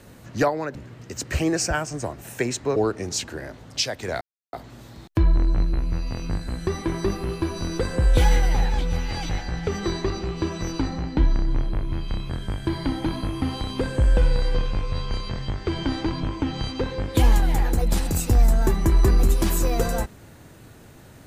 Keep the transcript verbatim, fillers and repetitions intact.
Y'all want to, it's Paint Assassins on Facebook or Instagram. Check it out.